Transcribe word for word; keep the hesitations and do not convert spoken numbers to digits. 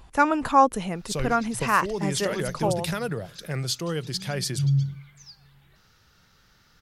Someone called to him to so put on his hat as it was cold. There was the Canada Act, and the story of this case is